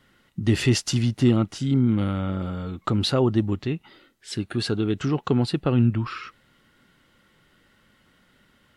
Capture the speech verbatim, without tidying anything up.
des festivités intimes euh, comme ça au débeauté, c'est que ça devait toujours commencer par une douche.